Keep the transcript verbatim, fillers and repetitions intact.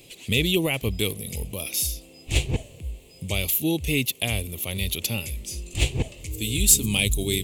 Maybe you'll wrap a building or bus. Buy a full-page ad in the Financial Times. The use of microwave